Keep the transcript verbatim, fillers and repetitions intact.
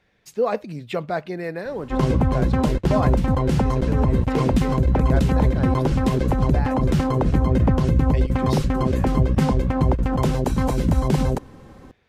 Still, I think he's jumped back in there now and just look at guys play. But his ability to take it, like, I mean, that guy used to do it bad. And you just